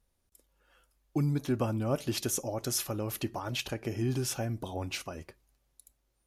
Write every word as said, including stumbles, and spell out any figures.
Unmittelbar nördlich des Ortes verläuft die Bahnstrecke Hildesheim–Braunschweig.